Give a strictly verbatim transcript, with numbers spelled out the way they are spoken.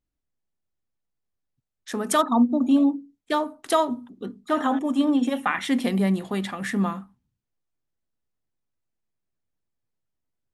什么焦糖布丁、焦焦呃焦糖布丁那些法式甜点，你会尝试吗？